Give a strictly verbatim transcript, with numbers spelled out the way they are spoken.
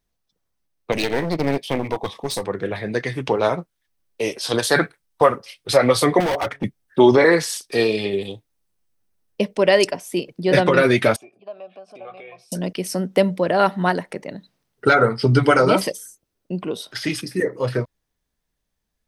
Pero yo creo que también son un poco excusa, porque la gente que es bipolar eh, suele ser por, o sea, no son como actitudes eh, Esporádicas, sí, yo también. esporádicas, Yo también pienso lo sino mismo, que, sino que son temporadas malas que tienen. claro, son temporadas, Meses, incluso. sí, sí, sí, o sea,